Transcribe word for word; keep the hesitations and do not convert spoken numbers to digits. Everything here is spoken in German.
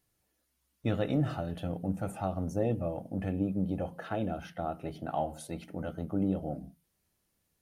Ihre Inhalte und Verfahren selber unterliegen jedoch keiner staatlichen Aufsicht oder Regulierung.